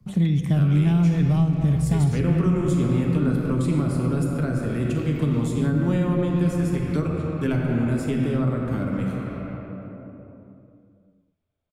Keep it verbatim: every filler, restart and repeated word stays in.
El cardenal Walter Castro. Se espera un pronunciamiento en las próximas horas tras el hecho que conmociona nuevamente a este sector de la Comuna siete de Barranca Bermeja.